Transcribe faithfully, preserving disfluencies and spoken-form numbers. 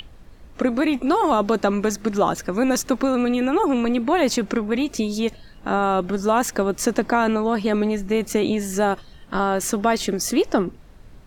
Приберіть ногу або там без будь ласка. Ви наступили мені на ногу, мені боляче, приберіть її, а, будь ласка. От це така аналогія, мені здається, із а, собачим світом.